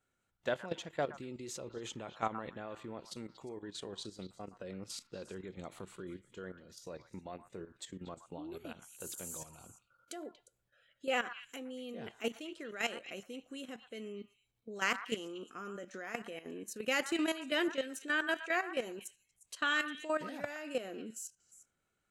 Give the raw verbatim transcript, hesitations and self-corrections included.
definitely check out D and D celebration dot com right now if you want some cool resources and fun things that they're giving out for free during this like month or two month long nice. event that's been going on. Dope. Yeah, I mean, yeah. I think you're right. I think we have been lacking on the dragons. We got too many dungeons, not enough dragons. Time for yeah. the dragons.